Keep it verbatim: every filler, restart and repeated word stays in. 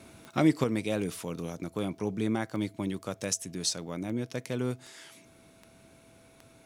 Amikor még előfordulhatnak olyan problémák, amik mondjuk a tesztidőszakban nem jöttek elő,